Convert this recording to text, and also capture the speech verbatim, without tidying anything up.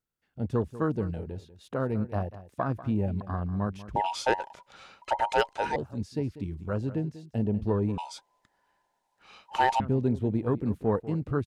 until further notice starting at five p.m. on March twenty-sixth to protect the health and safety of residents and employees. Buildings will be open for in-person